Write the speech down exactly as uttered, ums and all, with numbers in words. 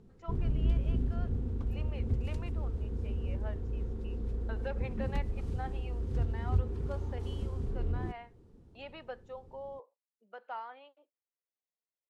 बच्चों के लिए एक लिमिट लिमिट होनी चाहिए हर चीज की। मतलब इंटरनेट कितना ही यूज करना है और उसका सही यूज करना है, ये भी बच्चों को बताएं